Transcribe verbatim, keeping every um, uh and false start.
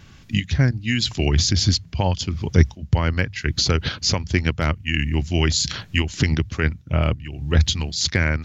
you can use voice. This is part of what they call biometrics. So something about you, your voice, your fingerprint, uh, your retinal scan,